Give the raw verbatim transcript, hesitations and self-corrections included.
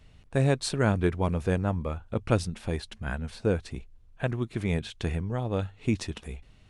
They had surrounded one of their number, a pleasant-faced man of thirty, and were giving it to him rather heatedly.